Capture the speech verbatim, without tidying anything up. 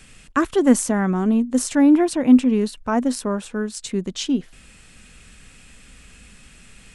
After this ceremony, the strangers are introduced by the sorcerers to the chief.